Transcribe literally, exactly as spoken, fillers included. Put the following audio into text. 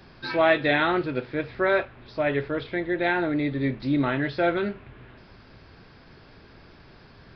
Slide down to the fifth fret, slide your first finger down, and we need to do D minor seven.